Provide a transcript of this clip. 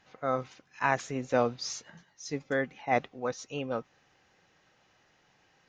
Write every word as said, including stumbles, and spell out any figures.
of Azizov's severed head was Emil.